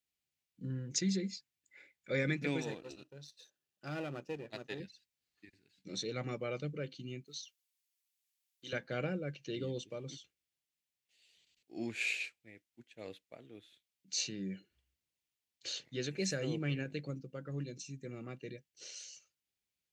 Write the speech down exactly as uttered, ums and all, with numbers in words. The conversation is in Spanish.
Mm, sí, seis. Obviamente, pues hay No, las cositas. Ah, la materia, materias. materias. Sí, esas. No sé, la más barata por ahí quinientos. Y la cara, la que te digo, dos quinientos. palos. Ush, me pucha, dos palos. Sí. Y eso que es ahí, Resto, imagínate pero. cuánto paga Julián si tiene una materia.